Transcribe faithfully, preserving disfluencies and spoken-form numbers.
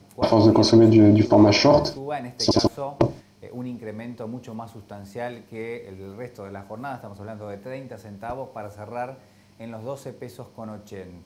à force de consommer du, du format short. Un incremento mucho más sustancial que el resto de la jornada, estamos hablando de treinta centavos para cerrar en los doce pesos con ochenta.